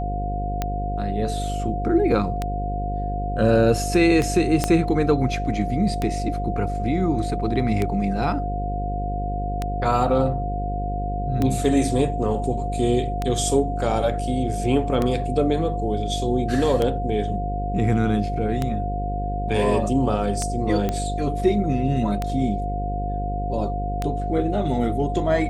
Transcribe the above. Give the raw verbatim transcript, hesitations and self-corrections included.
Aí é super legal. Você recomenda algum tipo de vinho específico para frio? Você poderia me recomendar? Cara, Hum. infelizmente não, porque eu sou o cara que vinho pra mim é tudo a mesma coisa. Eu sou ignorante mesmo. Ignorante pra vinho? É Ó, demais, eu, demais. eu tenho um aqui. Ó, tô com ele na mão. Eu vou tomar